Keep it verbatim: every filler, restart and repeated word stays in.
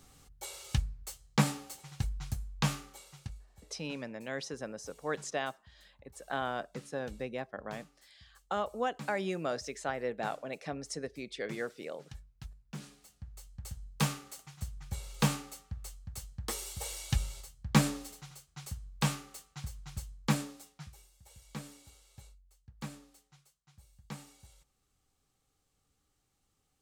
Team and the nurses and the support staff. It's uh, it's a big effort, right? Uh, what are you most excited about when it comes to the future of your field?